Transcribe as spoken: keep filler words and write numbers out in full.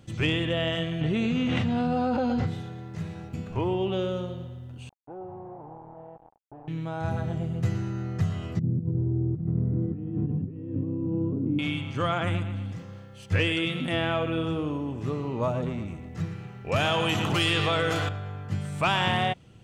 Spit and his heart pulled up mine. He drank, staying out of the light, while we quivered, fight.